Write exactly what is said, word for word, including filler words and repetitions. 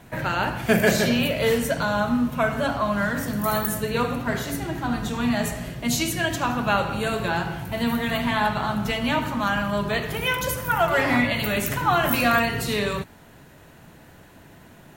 She is um, part of the owners and runs the yoga part. She's going to come and join us, and she's going to talk about yoga, and then we're going to have um, Danielle come on in a little bit. Danielle, just come on over here. Anyways, come on and be on it too.